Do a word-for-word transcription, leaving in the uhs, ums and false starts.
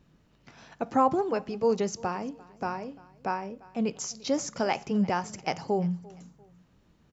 A problem where people just buy, buy, buy, and it's just collecting dust at home.